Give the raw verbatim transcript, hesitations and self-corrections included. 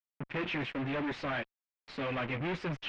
pitchers from the other side. So like if Houston's